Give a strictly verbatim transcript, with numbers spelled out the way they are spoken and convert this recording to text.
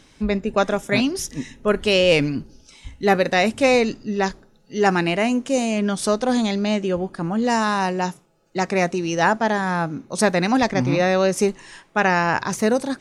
veinticuatro frames, porque la verdad es que la, la manera en que nosotros en el medio buscamos la, la, la creatividad para, o sea, tenemos la creatividad, uh-huh. debo decir, para hacer otras